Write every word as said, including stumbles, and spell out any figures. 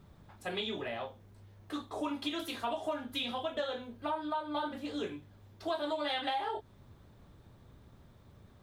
ฉันไม่อยู่แล้วคือคุณคิดดูสิครับว่าคนจริงเขาก็เดินล่อนล่อนล่อนไปที่อื่นทั่วทั้งโรงแรมแล้ว